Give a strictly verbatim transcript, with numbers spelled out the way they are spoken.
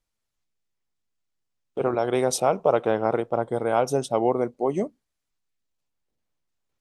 Pero le agrega sal para que agarre, para que realce el sabor del pollo.